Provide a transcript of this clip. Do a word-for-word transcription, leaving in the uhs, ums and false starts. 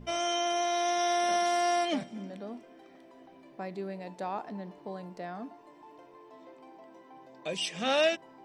in the middle by doing a dot and then pulling down. Ashhadu